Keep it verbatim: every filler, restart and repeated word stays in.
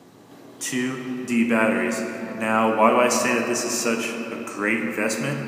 two D batteries. Now, why do I say that this is such a great investment?